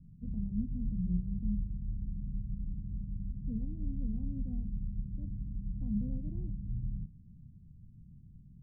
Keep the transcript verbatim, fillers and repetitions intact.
แต่มันไม่เคยเป็นไปได้ป่ะหรือว่าไงหรือว่ามันจะก็แต่งไปเลยก็ได้